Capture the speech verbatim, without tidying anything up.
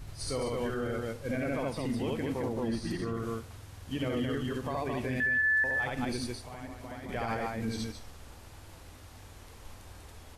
So if you're a, an N F L team looking for a receiver, you know, you're, you're probably thinking, well, I can just find my guy in this